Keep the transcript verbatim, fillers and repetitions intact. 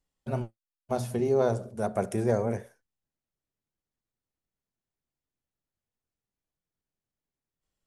Nada más frío a, a partir de ahora.